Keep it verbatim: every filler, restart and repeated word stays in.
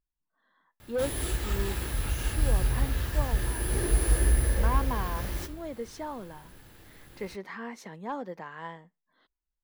也许是我看错了。妈妈欣慰地笑了，这是她想要的答案。